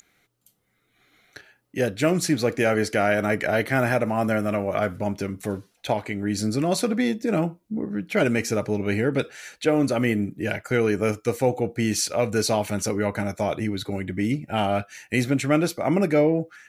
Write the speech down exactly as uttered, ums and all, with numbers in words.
Yeah, Jones seems like the obvious guy, and I I kind of had him on there, and then I, I bumped him for talking reasons, and also to be, you know, we're trying to mix it up a little bit here. But Jones, I mean, yeah, clearly the the focal piece of this offense that we all kind of thought he was going to be, uh, and he's been tremendous. But I'm going to go